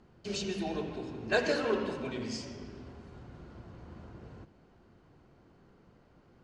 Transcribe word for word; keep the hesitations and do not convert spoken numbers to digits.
Kimishimiz urib tuxum, nakaz urib tuxum bunu biz.